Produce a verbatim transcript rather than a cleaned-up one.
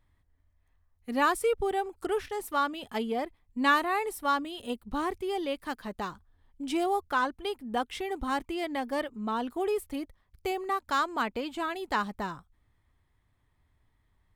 રાસીપુરમ કૃષ્ણસ્વામી ઐયર નારાયણસ્વામી એક ભારતીય લેખક હતા જેઓ કાલ્પનિક દક્ષિણ ભારતીય નગર માલગુડી સ્થિત તેમના કામ માટે જાણીતા હતા.